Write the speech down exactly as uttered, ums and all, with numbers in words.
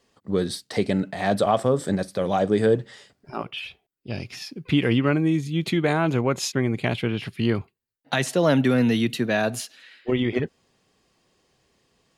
was taking ads off of, and that's their livelihood. Ouch. Yikes. Pete, are you running these YouTube ads, or what's ringing the cash register for you? I still am doing the YouTube ads. What do you hit?